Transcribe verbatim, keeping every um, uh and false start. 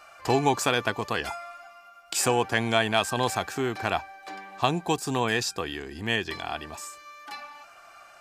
投獄されたことや奇想天外なその作風から反骨の絵師というイメージがあります。